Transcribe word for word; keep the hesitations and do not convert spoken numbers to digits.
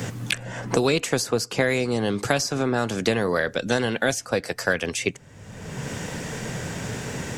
The waitress was carrying an impressive amount of dinnerware, but then an earthquake occurred and she